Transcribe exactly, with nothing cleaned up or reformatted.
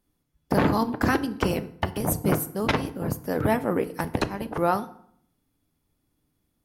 The homecoming game begins with Snoopy versus the referee and Charlie Brown.